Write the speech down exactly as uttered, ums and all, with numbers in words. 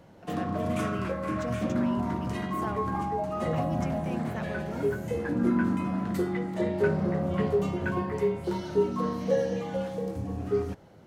really just drained me. So I would do things that were really